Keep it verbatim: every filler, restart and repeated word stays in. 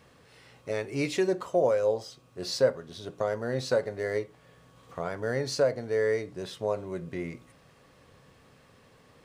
And each of the coils is separate. This is a primary and secondary. Primary and secondary. This one would be